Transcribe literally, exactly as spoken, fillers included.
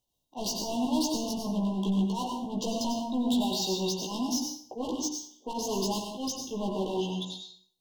Els poemes mostren intimitat mitjançant uns versos estranys, curts, quasi exactes i vaporosos.